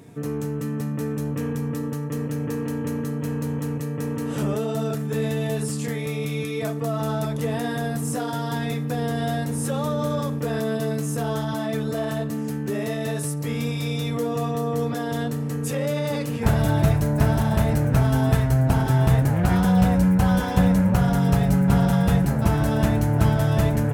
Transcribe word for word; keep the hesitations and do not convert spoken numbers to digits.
Hook this tree up against I've been so bent, I've let this be romantic. I, I, I, I, I, I, I, I, I, I.